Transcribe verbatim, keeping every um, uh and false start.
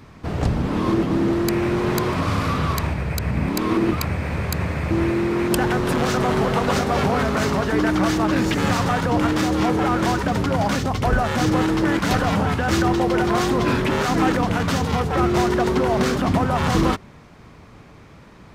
on the floor.